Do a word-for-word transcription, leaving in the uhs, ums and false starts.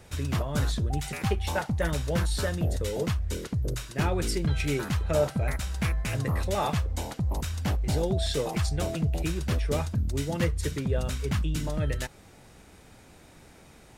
B minor, so we need to pitch that down one semitone. Now it's in G, perfect. And the clap is also, it's not in key of the track. We want it to be um, in E minor now.